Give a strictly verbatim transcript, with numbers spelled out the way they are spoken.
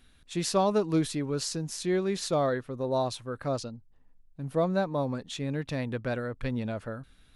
She saw that Lucy was sincerely sorry for the loss of her cousin, and from that moment she entertained a better opinion of her.